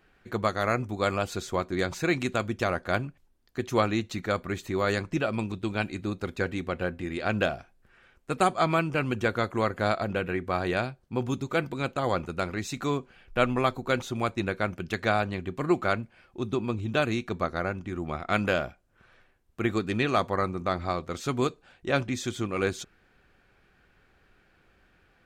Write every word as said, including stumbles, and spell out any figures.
Kebakaran bukanlah sesuatu yang sering kita bicarakan, kecuali jika peristiwa yang tidak menguntungkan itu terjadi pada diri Anda. Tetap aman dan menjaga keluarga Anda dari bahaya membutuhkan pengetahuan tentang risiko dan melakukan semua tindakan pencegahan yang diperlukan untuk menghindari kebakaran di rumah Anda. Berikut ini laporan tentang hal tersebut yang disusun oleh